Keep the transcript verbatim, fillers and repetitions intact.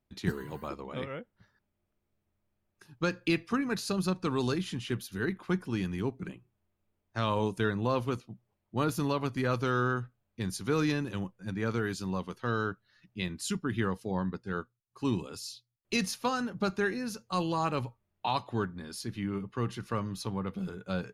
material, by the way. All right. But it pretty much sums up the relationships very quickly in the opening. How they're in love with, one is in love with the other in civilian, and, and the other is in love with her in superhero form, but they're clueless. It's fun, but there is a lot of awkwardness if you approach it from somewhat of a, a